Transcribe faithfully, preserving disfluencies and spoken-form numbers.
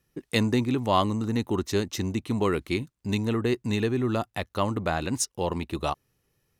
എന്തെങ്കിലും വാങ്ങുന്നതിനെക്കുറിച്ച് ചിന്തിക്കുമ്പോഴൊക്കെ നിങ്ങളുടെ നിലവിലുള്ള അക്കൗണ്ട് ബാലൻസ് ഓർമ്മിക്കുക.